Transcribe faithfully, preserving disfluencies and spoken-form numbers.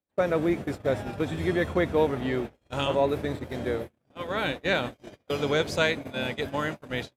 spend a week discussing this, but just to give you a quick overview uh-huh. of all the things you can do. All right, yeah. Go to the website and uh, get more information.